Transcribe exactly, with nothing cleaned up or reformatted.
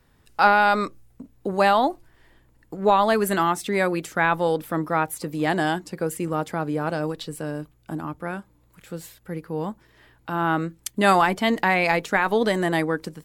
Um, well, while I was in Austria, we traveled from Graz to Vienna to go see La Traviata, which is a an opera, which was pretty cool. Um, no, I tend I, I traveled and then I worked at the